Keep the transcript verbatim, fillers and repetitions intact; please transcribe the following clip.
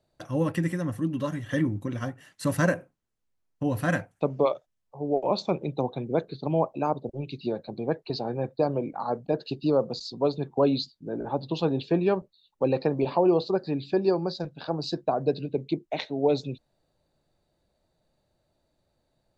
هو كده كده مفروض ظهري حلو وكل حاجه، بس هو فرق. هو فرق. طب هو اصلا انت، هو كان بيركز طالما هو لعب تمارين كتيره، كان بيركز على انك تعمل عدات كتيره بس بوزن كويس لحد توصل للفيلير، ولا كان بيحاول يوصلك للفيلير مثلا في خمس ست عدات اللي انت بتجيب اخر وزن؟